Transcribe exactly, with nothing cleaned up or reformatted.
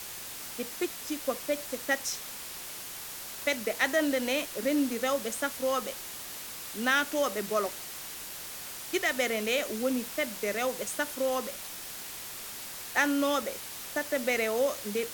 ɗi pecci ko pecce tati. Fedde adande nde rendi rewɓe safroɓe naatoɓe bolok. ɗiɗaɓere nde woni fedde rewɓe safroɓe ɗannoɓe. tatabere o nde